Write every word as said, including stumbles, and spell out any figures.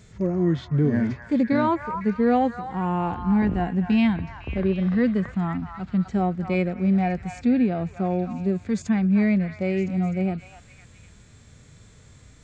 four hours doing. See, the girls, the girls, uh, nor the, the band had even heard this song up until the day that we met at the studio. So the first time hearing it, they, you know, they had